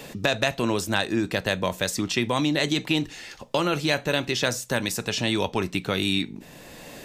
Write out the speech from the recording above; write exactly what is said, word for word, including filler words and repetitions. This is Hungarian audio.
bebetonozná őket ebbe a feszültségbe, amin egyébként anarchiát teremt, és ez természetesen jó a politikai